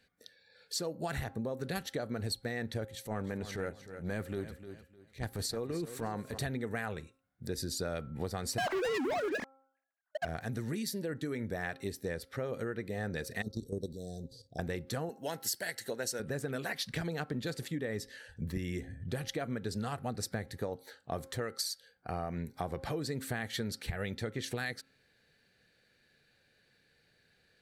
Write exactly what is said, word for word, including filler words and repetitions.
So what happened? Well, the Dutch government has banned Turkish Foreign Minister Mevlut Cavusoglu from attending a rally. This is uh, was on Saturday. Uh, and the reason they're doing that is there's pro-Erdogan, there's anti-Erdogan, and they don't want the spectacle. There's a, there's an election coming up in just a few days. The Dutch government does not want the spectacle of Turks, um, of opposing factions carrying Turkish flags.